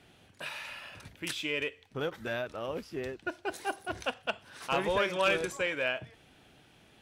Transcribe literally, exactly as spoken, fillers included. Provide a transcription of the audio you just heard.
Appreciate it. Flip that. Oh shit. I've always wanted to say that.